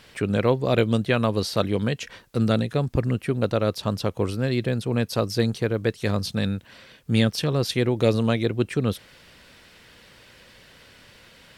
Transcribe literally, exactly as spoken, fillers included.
Ճուներով արևմտյան ավսալյո մեջ ընտանեկան բռնություն կատարած հանցագործներ իրենց ունեցած զենքերը պետք է հանձնեն Միացյալ Աշխարհի գազամագերբությունը